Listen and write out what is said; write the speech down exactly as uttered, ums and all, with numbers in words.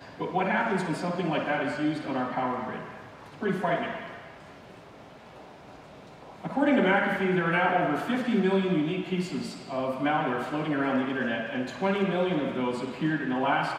But what happens when something like that is used on our power grid? It's pretty frightening. According to McAfee, there are now over fifty million unique pieces of malware floating around the internet, and twenty million of those appeared in the last